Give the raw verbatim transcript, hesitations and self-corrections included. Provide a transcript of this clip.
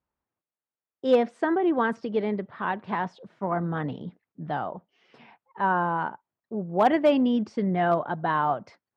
If somebody wants to get into podcast for money, though, uh, what do they need to know about